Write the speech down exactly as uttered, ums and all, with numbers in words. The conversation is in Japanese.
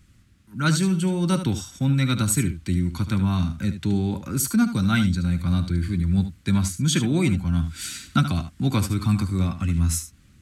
ラジオ上だと本音が出せるっていう方は、えっと、少なくはないんじゃないかなというふうに思ってます。むしろ多いのかな。なんか僕はそういう感覚があります。